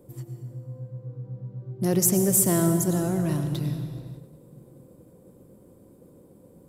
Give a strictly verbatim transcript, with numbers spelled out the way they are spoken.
Noticing the sounds that are around you.